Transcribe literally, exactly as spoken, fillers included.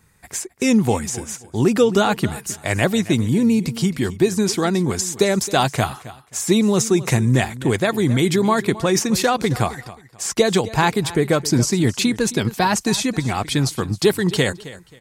Invoices, legal documents, and everything you need to keep your business running with Stamps dot com. Seamlessly connect with every major marketplace and shopping cart. Schedule package pickups and see your cheapest and fastest shipping options from different carriers.